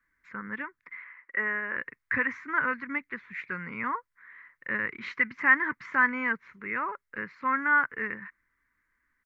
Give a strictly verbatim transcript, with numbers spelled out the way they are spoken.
sanırım. Ee, karısını öldürmekle suçlanıyor. Ee, işte bir tane hapishaneye atılıyor. Ee, sonra e,